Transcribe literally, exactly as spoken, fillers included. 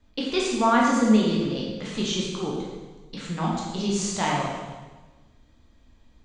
If this rises immediately, the fish is good. If not, it is stale.